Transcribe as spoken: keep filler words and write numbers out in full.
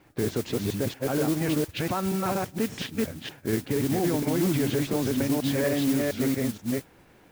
To jest oczywiste, ale również, że fanatycznie, kiedy mówią ludzie, że są zmęczeni,